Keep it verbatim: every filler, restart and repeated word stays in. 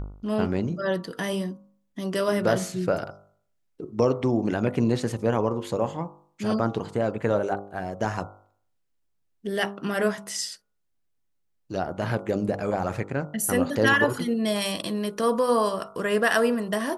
ممكن فاهماني؟ برضو، ايوه الجو هيبقى بس ف لذيذ. برضو من الاماكن اللي نفسي اسافرها برضو بصراحه، مش عارف بقى مم. انت رحتيها قبل كده ولا لا، آه، دهب. لا ما روحتش. لا دهب جامده قوي على فكره، بس انا ما انت رحتهاش تعرف برضو. ان ان طابة قريبة قوي من دهب.